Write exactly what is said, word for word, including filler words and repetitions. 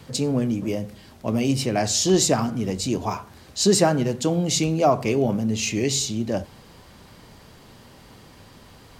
经文里边，我们一起来思想你的计划，思想你的中心要给我们的学习的。